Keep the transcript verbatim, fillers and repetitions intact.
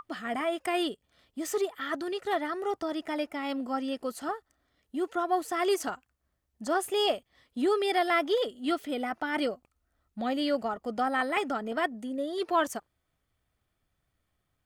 भाडा एकाइ यसरी आधुनिक र राम्रो तरिकाले कायम गरिएको छ, यो प्रभावशाली छ, जसले यो मेरा लागि यो फेला पाऱ्यो। मैले यो घरको दलाललाई धन्यवाद दिनैपर्छ।